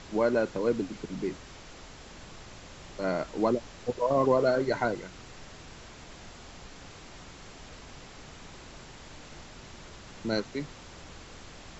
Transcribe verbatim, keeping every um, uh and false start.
ولا توابل في البيت، ف ولا خضار ولا أي حاجة. ماشي.